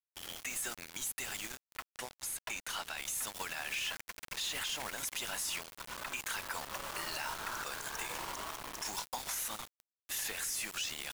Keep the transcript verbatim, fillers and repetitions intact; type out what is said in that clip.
Des hommes mystérieux pensent et travaillent sans relâche, cherchant l'inspiration et traquant la bonne idée pour enfin faire surgir